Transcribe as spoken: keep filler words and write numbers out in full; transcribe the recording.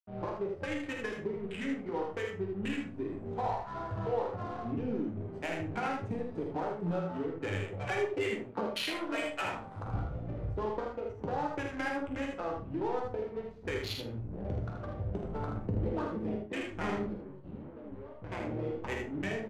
But the station that brings you your favorite music, talk, sports, news, and content to brighten up your day. Thank you for choosing us. So from the staff and management of your favorite station, we want to take this time and make a